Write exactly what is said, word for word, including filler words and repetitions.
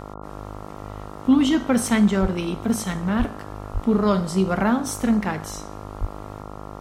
Pluja per Sant Jordi i per Sant Marc, porrons i barrals trencats.